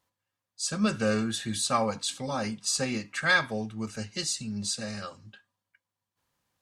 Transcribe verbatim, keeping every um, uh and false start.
Some of those who saw its flight say it traveled with a hissing sound.